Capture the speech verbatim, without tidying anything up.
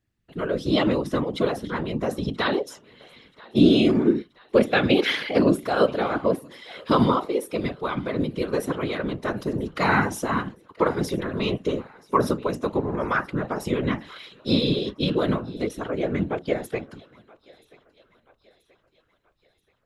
tecnología, me gustan mucho las herramientas digitales y pues también he buscado trabajos home office que me puedan permitir desarrollarme tanto en mi casa, profesionalmente, por supuesto como mamá que me apasiona y, y bueno, desarrollarme en cualquier aspecto.